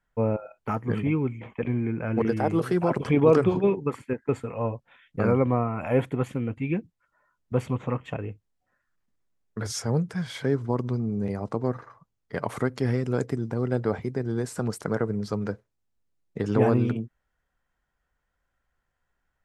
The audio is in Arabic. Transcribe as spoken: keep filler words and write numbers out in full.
تعادلوا فيه، ال- والتاني واللي الاهلي تعادلوا فيه تعادلوا برضه فيه وطلعوا. برضه بس خسر. اه يعني اه. انا ما عرفت بس النتيجة، بس ما اتفرجتش عليه. بس هو انت شايف برضه ان يعتبر افريقيا هي دلوقتي الدولة الوحيدة اللي لسه مستمرة بالنظام ده، اللي هو ال... يعني